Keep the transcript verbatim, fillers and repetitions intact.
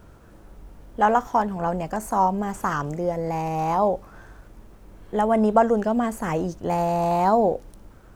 แล้วละครของเราเนี่ยก็ซ้อมมาสามเดือนแล้วแล้ววันนี้บอลลูนก็มาสายอีกแล้ว